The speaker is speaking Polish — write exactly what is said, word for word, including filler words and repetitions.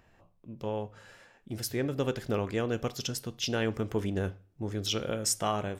bo inwestujemy w nowe technologie, one bardzo często odcinają pępowinę, mówiąc, że stare